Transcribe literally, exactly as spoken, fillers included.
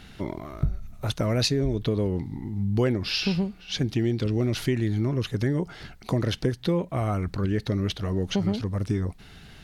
hasta ahora ha sido todo buenos uh-huh. sentimientos, buenos feelings, ¿no? Los que tengo con respecto al proyecto nuestro, a Vox, uh-huh. a nuestro partido.